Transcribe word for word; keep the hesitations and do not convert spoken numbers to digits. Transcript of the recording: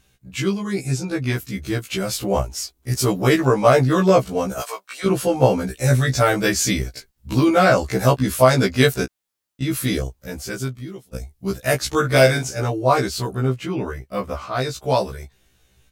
Jewelry isn't a gift you give just once. It's a way to remind your loved one of a beautiful moment every time they see it. Blue Nile can help you find the gift that you feel and says it beautifully. With expert guidance and a wide assortment of jewelry of the highest quality,